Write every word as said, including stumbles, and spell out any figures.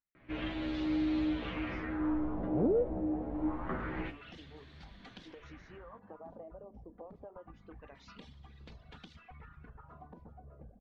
Decisió que va rebre el suport de l'aristocràcia.